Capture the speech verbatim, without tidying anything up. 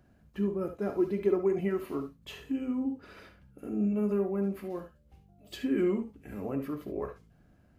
do about that. We did get a win here for two, another win for two, and a win for four.